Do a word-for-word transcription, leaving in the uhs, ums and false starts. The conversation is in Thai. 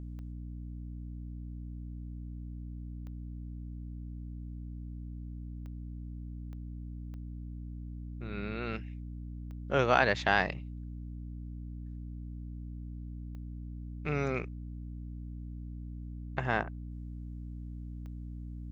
อืมเออก็อาจจะใช่อืมอ่ะฮะ